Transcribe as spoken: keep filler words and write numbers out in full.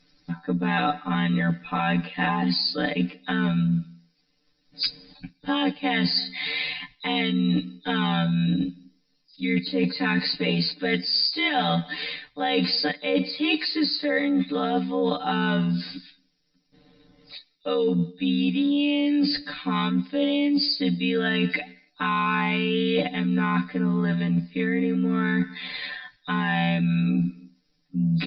talk about on your podcast, like um, podcast and um, your TikTok space, but still, like, so it takes a certain level of obedience, confidence to be like, I am not going to live in fear anymore. I'm